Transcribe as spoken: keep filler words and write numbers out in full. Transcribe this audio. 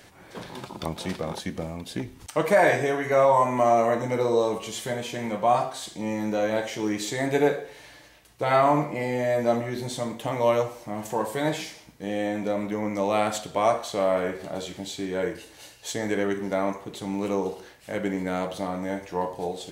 Bouncy, bouncy, bouncy. Okay, here we go. I'm uh, right in the middle of just finishing the box, and I actually sanded it down, and I'm using some tung oil uh, for a finish, and I'm doing the last box. I, as you can see, I sanded everything down, put some little ebony knobs on there, draw pulls,